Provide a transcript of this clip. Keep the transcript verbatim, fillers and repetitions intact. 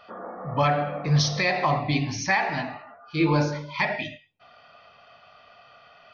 But instead of being saddened, he was happy.